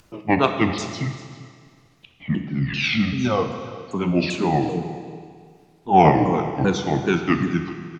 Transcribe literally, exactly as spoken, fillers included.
Arkham City, qui était génial, vraiment sur... Oh, ouais, presque en test de